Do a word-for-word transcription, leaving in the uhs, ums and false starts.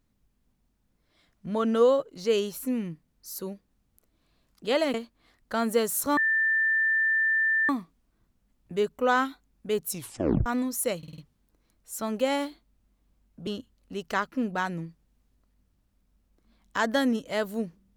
Mono jeisum su. Yɛlɛ kan zɛ srɔ́ŋ beklwa betifanu sɛ sɔŋgɛ bi lika kɔ́ŋ gba nu. Adam ni Ɛvu